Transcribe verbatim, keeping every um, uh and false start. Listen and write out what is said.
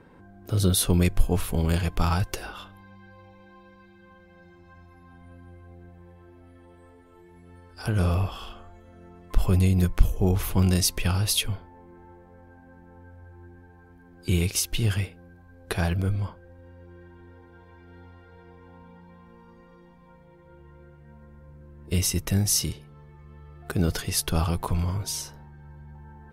dans un sommeil profond et réparateur. Alors, prenez une profonde inspiration et expirez calmement. Et c'est ainsi que notre histoire commence.